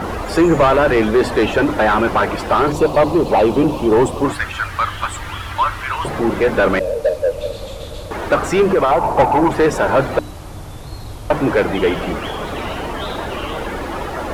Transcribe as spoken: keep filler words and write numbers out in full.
سنگھوالا railway station قیام پاکستان سے قبل رائیون فیروزپور سیکشن پر قصور اور فیروزپور کے درمیان تقسیم کے بعد قصور سے سرحد ختم کر دی گئی تھی۔